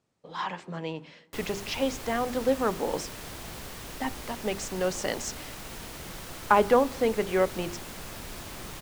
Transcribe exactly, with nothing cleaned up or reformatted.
a lot of money to just chase down deliverables. That, that makes no sense. I don't think that Europe needs